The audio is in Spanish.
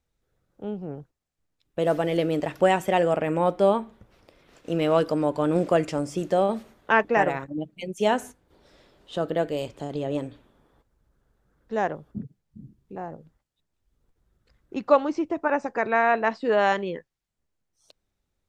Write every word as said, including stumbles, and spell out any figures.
Ujú. Pero ponele, mientras pueda hacer algo remoto y me voy como con un colchoncito Ah, claro, para emergencias, yo creo que estaría bien. claro, claro. ¿Y cómo hiciste para sacar la, la ciudadanía?